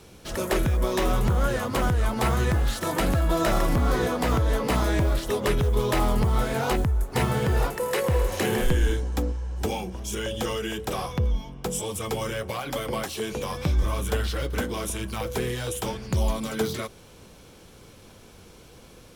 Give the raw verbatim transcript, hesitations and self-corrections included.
Чтобы ты была моя, моя, моя, чтобы ты была моя, моя, моя, чтобы ты была моя, моя. Hey, воу, сеньорита, солнце, море, пальмы, мохито. Разреши пригласить на фиесту, но она лишь для...